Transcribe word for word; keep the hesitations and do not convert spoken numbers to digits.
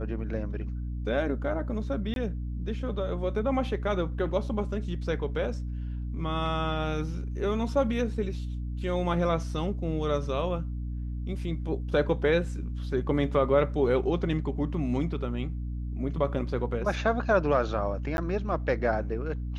onde eu me lembre. Sério? Caraca, eu não sabia. Deixa eu dar, eu vou até dar uma checada, porque eu gosto bastante de Psycho Pass, mas eu não sabia se eles tinham uma relação com o Urasawa. Enfim, pô, Psycho Pass, você comentou agora, pô, é outro anime que eu curto muito também. Muito bacana Psycho Pass. Eu achava que era do Urasawa, tem a mesma pegada. Eu